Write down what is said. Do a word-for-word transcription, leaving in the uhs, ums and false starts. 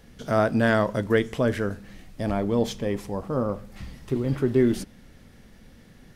Uh, now, a great pleasure, and I will stay for her, to introduce